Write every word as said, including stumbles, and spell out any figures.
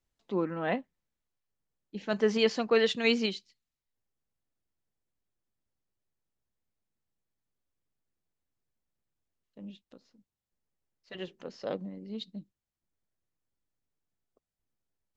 futuro, não é? E fantasia são coisas que não existem. Cenas de passado. Cenas de passado não existem.